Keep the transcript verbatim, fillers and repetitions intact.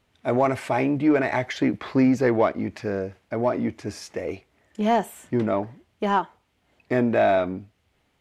I want to find you, and I actually, please, I want you to, I want you to stay. Yes. You know? Yeah. And um,